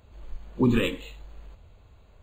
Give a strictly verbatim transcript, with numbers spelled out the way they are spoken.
with Drake.